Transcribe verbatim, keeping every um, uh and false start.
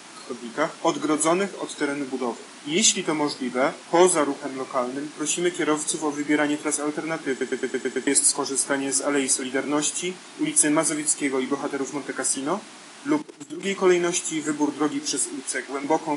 chodnikach odgrodzonych od terenu budowy. Jeśli to możliwe, poza ruchem lokalnym prosimy kierowców o wybieranie tras alternatywnych. Jest skorzystanie z Alei Solidarności, ulicy Mazowieckiego i Bohaterów Monte Cassino lub w drugiej kolejności wybór drogi przez ulicę Głęboką